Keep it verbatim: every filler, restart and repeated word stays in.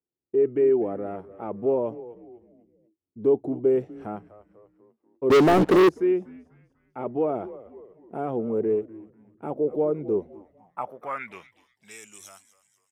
ebe wara abụọ dokube ha. Oroma nkịrịsị abụọ ahụ nwere akwụkwọ ndụ akwụkwọ ndụ n'elu ha.